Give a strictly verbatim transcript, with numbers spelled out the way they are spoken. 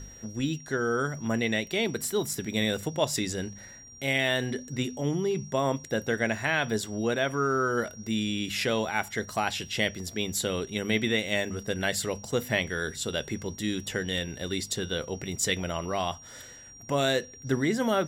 weaker Monday night game, but still it's the beginning of the football season. And the only bump that they're going to have is whatever the show after Clash of Champions means. So, you know, maybe they end with a nice little cliffhanger so that people do turn in at least to the opening segment on Raw. But the reason why